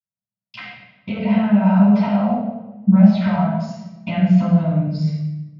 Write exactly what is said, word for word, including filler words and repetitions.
It had a hotel, restaurants and saloons.